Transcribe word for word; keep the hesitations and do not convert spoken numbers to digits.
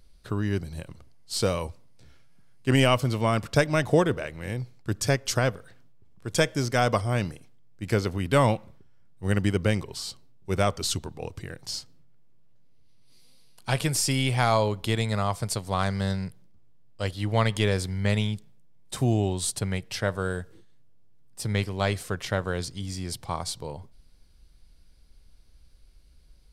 career than him. So give me the offensive line. Protect my quarterback, man. Protect Trevor. Protect this guy behind me. Because if we don't, we're going to be the Bengals without the Super Bowl appearance. I can see how getting an offensive lineman, like you want to get as many tools to make Trevor, to make life for Trevor as easy as possible.